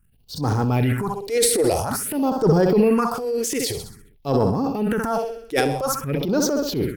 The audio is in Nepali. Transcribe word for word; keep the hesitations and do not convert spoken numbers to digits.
महामारीको तेस्रो लहर समाप्त भएकोमा म खुसी छु। अब म अन्ततः क्याम्पस फर्किन सक्छु।